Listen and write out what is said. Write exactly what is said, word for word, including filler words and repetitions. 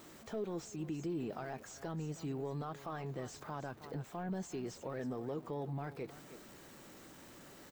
Total C B D R X gummies. You will not find this product in pharmacies or in the local market.